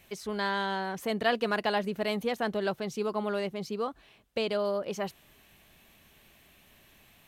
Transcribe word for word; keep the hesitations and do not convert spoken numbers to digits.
Es una central que marca las diferencias tanto en lo ofensivo como en lo defensivo, pero esas